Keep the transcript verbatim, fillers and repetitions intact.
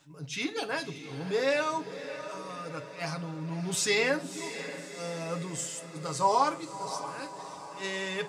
antiga, né? Do Ptolomeu, uh, da Terra no, no, no centro, uh, dos, das órbitas, né? E